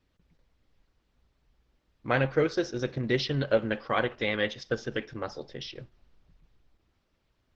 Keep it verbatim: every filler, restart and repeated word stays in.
Myonecrosis is a condition of necrotic damage specific to muscle tissue.